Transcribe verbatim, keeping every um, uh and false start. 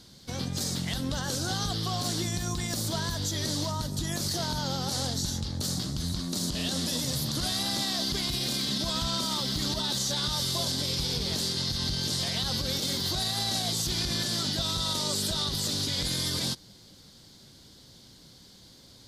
And my love for you is what you want to crush. And this great big wall you watch out for me. Every place you go, some security.